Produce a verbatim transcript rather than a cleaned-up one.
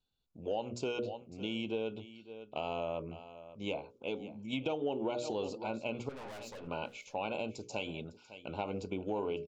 wanted, needed. Um, yeah, it, you don't want wrestlers and entering a wrestling match, trying to entertain and having to be worried